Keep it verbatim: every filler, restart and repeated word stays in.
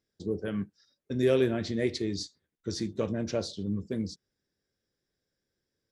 with him in the early nineteen eighties because he'd gotten interested in the things